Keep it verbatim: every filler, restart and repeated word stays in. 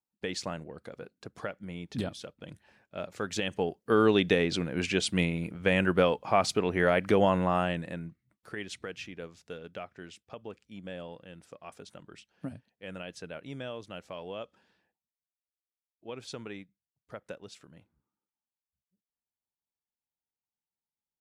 baseline work of it to prep me to yeah. do something. Uh, for example, early days when it was just me, Vanderbilt Hospital here, I'd go online and create a spreadsheet of the doctor's public email and office numbers. Right. And then I'd send out emails and I'd follow up. What if somebody prepped that list for me?